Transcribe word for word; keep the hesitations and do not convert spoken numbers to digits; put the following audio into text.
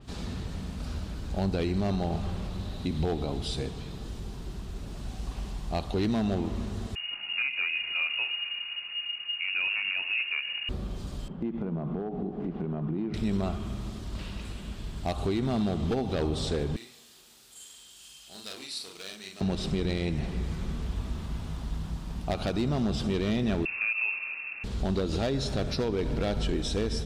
onda imamo i Boga u sebi. Ako imamo i prema Bogu i prema bližnjima, ako imamo Boga u sebi, onda u isto vrijeme imamo smirenje. A kad imamo smirenja, onda zaista čovjek, braćo i sestre,